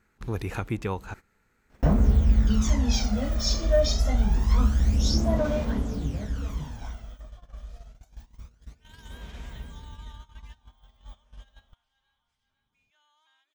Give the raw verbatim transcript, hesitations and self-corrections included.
สวัสดีครับพี่โจ๊กครับ